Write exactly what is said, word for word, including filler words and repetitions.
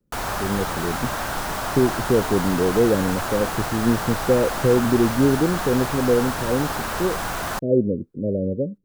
Bunu yapıyordum. Şu şey yapıyordum böyle, yani mesela sekizinci sınıfta teori bire girdim, sonrasında babamın tayini çıktı, kaymamıştım Alanya'dan.